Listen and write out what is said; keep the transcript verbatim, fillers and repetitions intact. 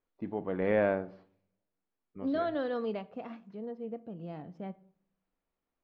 tipo peleas, no No, sé. no, no, mira, es que ay, yo no soy de pelear, o sea,